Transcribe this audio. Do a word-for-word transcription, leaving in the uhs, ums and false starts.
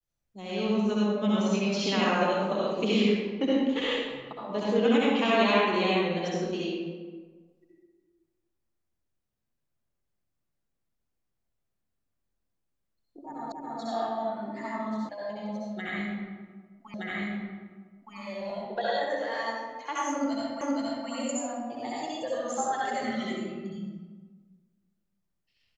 أيوه بالضبط، مرّة صحيح ماشيين على عجلة أخطاء كتير. بس الواحد بيحاول يعدِّل يعني من نَفْسه كتير. كده إن شاء الله نحاول نضبط معاه و وبلدنا تبقى تتحسّن وتبقى كويسة، لإن أكيد وصلنا لكده من غيره.